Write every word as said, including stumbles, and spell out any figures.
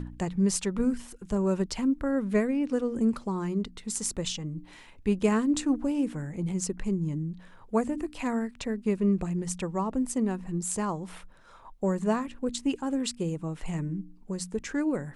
that Mister Booth, though of a temper very little inclined to suspicion, began to waver in his opinion whether the character given by Mister Robinson of himself, or that which the others gave of him, was the truer.